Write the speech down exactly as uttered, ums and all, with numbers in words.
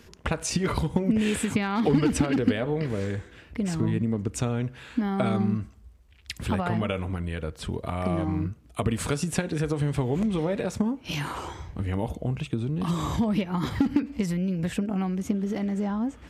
Platzierung. Nächstes Jahr. Unbezahlte Werbung, weil genau. das will hier niemand bezahlen. No. Ähm, vielleicht aber, kommen wir da nochmal näher dazu. Ähm, genau. Aber die Fressi-Zeit ist jetzt auf jeden Fall rum, soweit erstmal. Ja. Und wir haben auch ordentlich gesündigt. Oh ja, wir sündigen bestimmt auch noch ein bisschen bis Ende des Jahres.